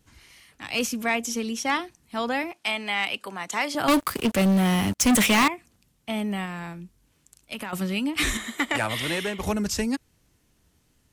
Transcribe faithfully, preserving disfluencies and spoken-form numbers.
Nou, A C Bright is Elisa, helder. En uh, ik kom uit Huizen ook. Ik ben uh, twintig jaar. En uh, ik hou van zingen. Ja, want wanneer ben je begonnen met zingen?